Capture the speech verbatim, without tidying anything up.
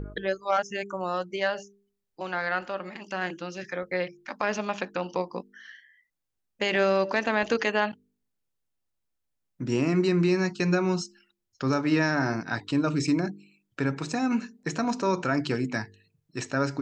Luego hace como dos días una gran tormenta, entonces creo que capaz eso me afectó un poco. Pero cuéntame tú, ¿qué tal? Bien, bien, bien, aquí andamos todavía aquí en la oficina, pero pues ya estamos todo tranqui ahorita. Estaba